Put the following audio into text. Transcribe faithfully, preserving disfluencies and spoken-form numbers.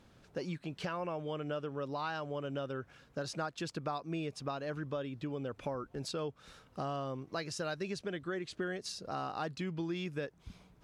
that you can count on one another, rely on one another, that it's not just about me, it's about everybody doing their part. And so, um, like I said, I think it's been a great experience. Uh, I do believe that